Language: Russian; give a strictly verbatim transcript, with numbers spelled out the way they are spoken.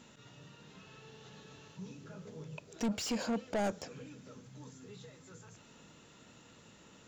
ты психопат